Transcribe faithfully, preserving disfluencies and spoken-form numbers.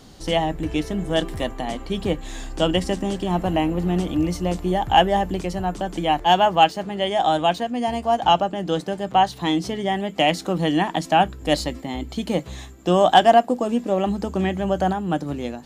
से यह application work करता है। ठीक है, तो आप देख सकते हैं कि यहाँ पर लैंग्वेज मैंने इंग्लिश सेलेक्ट किया। अब यह एप्लीकेशन आपका तैयार। अब आप व्हाट्सएप में जाइए और व्हाट्सएप में जाने के बाद आप अपने दोस्तों के पास फैंसी डिजाइन में टेक्स्ट को भेजना स्टार्ट कर सकते हैं। ठीक है, तो अगर आपको कोई भी प्रॉब्लम हो तो कमेंट में बताना मत भूलिएगा।